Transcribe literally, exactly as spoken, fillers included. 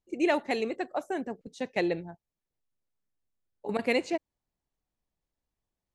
دي لو كلمتك اصلا انت ما كنتش هتكلمها، وما كانتش.